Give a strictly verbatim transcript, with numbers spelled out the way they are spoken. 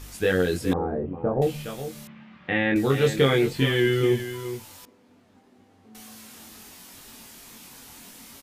There is my shovel. shovel. And we're and just going, just going to... to...